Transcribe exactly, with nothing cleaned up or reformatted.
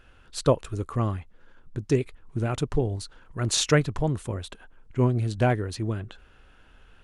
stopped with a cry, but Dick, without a pause, ran straight upon the forester, drawing his dagger as he went.